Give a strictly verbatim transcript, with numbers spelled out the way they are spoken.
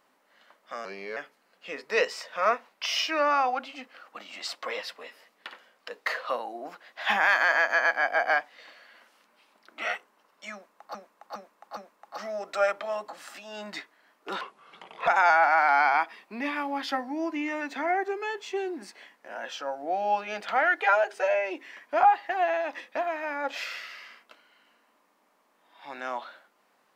Oh, yeah? Here's this, huh? Sure, what did you, what did you spray us with? The Cove? Ha! You cruel, cruel, cruel, diabolical fiend. Ah, now I shall rule the entire dimensions, and I shall rule the entire galaxy. Ah, ah, ah. Oh no.